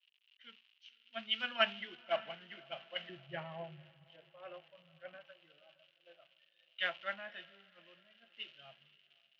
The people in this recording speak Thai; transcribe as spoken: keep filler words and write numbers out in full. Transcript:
คือวันนี้มันวันหยุดแบบวันหยุดแบบวันหยุดยาวอะมึงเก็ตเปล่าแล้วคนมันก็น่าจะเยอะอะมันก็เลยแบบ Grab ก็น่าจะยุ่งแล้วรถแม่งก็ติดอะ